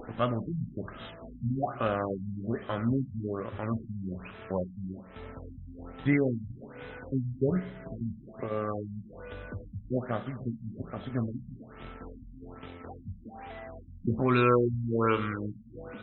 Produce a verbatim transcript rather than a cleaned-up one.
C'est pas monté, pour euh, un autre, un autre lien. Ouais. C'est euh, euh, bon, c'est un truc, c'est un truc, c'est pour le, euh,